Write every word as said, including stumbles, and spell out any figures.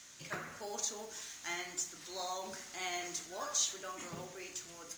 Our portal and the blog and watch Wodonga Albury towards